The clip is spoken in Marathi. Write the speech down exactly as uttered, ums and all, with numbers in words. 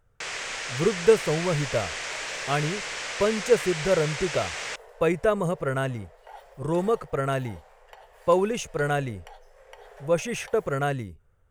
वृद्ध संवहिता आणि पंचसिद्धरंतिका, पैतामह प्रणाली, रोमक प्रणाली, पौलिश प्रणाली, वशिष्ट प्रणाली